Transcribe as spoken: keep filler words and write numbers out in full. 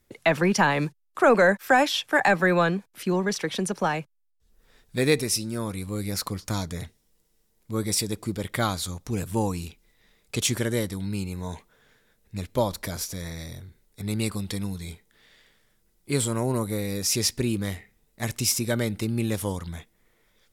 every time. Kroger, fresh for everyone. Fuel restrictions apply. Vedete, signori, voi che ascoltate, voi che siete qui per caso, oppure voi che ci credete un minimo nel podcast e, e nei miei contenuti. Io sono uno che si esprime artisticamente in mille forme.